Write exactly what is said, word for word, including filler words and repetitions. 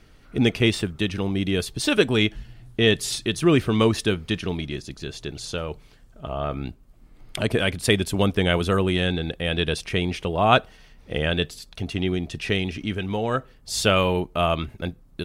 In the case of digital media specifically, it's it's really for most of digital media's existence. So um, I could, I could say that's one thing I was early in, and, and it has changed a lot, and it's continuing to change even more. So um, and